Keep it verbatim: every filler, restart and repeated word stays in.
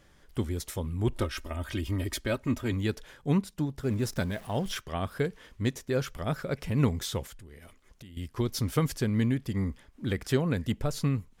Du wirst von muttersprachlichen Experten trainiert und du trainierst deine Aussprache mit der Spracherkennungssoftware. Die kurzen fünfzehnminütigen Lektionen, die passen